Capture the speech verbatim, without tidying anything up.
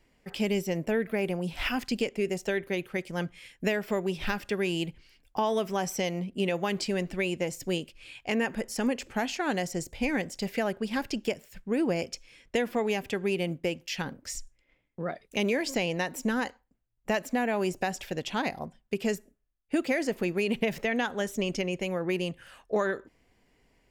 Our kid is in third grade and we have to get through this third grade curriculum. Therefore, we have to read all of lesson, you know, one, two, and three this week. And that puts so much pressure on us as parents to feel like we have to get through it. Therefore, we have to read in big chunks. Right. And you're saying that's not, that's not always best for the child, because who cares if we read it if they're not listening to anything we're reading or